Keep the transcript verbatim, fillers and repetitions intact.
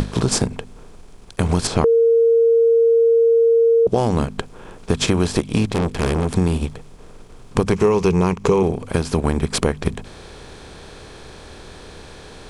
listened, and was sorry. Walnut that she was the eating time of need. But the girl did not go as the wind expected.